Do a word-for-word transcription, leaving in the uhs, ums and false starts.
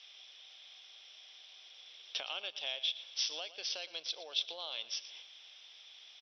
To unattach, select the segments or splines